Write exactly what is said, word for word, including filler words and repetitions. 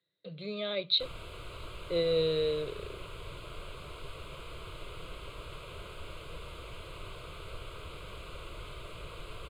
Dünya için, eee